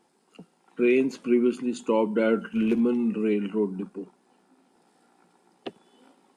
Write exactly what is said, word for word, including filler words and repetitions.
Trains previously stopped at Lyman railroad depot.